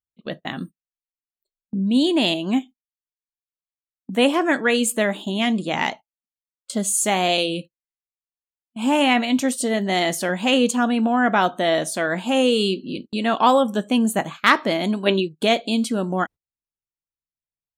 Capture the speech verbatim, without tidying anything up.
with them. Meaning they haven't raised their hand yet to say, hey, I'm interested in this, or hey, tell me more about this, or hey, you, you know, all of the things that happen when you get into a more